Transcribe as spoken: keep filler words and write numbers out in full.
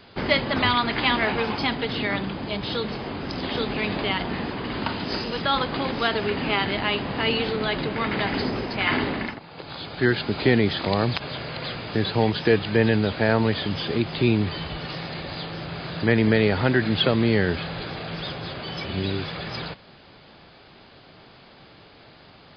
Set them out on the counter at room temperature, and, and she'll she'll drink that. With all the cold weather we've had, I, I usually like to warm it up just a tad. It's Pierce McKinney's farm. His homestead's been in the family since eighteen, many, many, a hundred and some years. He